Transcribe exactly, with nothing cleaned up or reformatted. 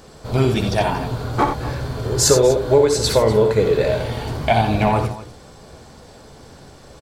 moving time. So where was this farm located at? Uh, north.